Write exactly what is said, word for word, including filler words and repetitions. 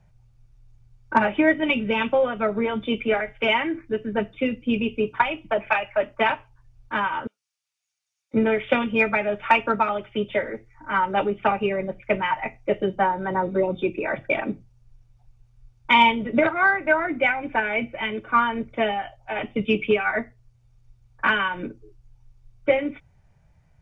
Uh, here's an example of a real G P R scan. This is of two P V C pipes at five foot depth. Um, and they're shown here by those hyperbolic features um, that we saw here in the schematic. This is them in a real G P R scan. And there are there are downsides and cons to uh, to G P R. Um, since